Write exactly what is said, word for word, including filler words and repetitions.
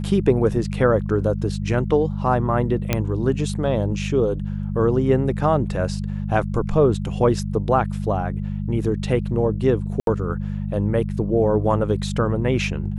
keeping with his character that this gentle, high-minded, and religious man should, early in the contest, have proposed to hoist the black flag, neither take nor give quarter, and make the war one of extermination,